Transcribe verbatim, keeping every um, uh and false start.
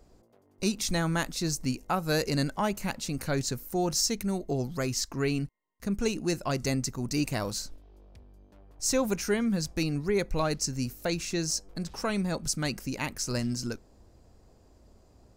Each now matches the other in an eye-catching coat of Ford Signal or Race Green, complete with identical decals. Silver trim has been reapplied to the fascias, and chrome helps make the axle ends look